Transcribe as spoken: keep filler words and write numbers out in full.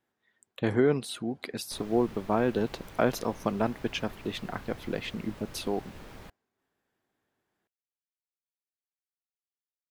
Der Höhenzug ist sowohl bewaldet als auch von landwirtschaftlichen Ackerflächen überzogen.